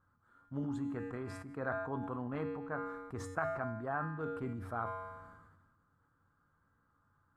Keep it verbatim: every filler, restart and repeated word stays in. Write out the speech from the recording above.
Musiche e testi che raccontano un'epoca che sta cambiando e che di fatto